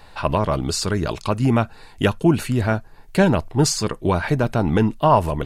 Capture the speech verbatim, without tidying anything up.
الحضارة المصرية القديمة يقول فيها: كانت مصر واحدة من أعظم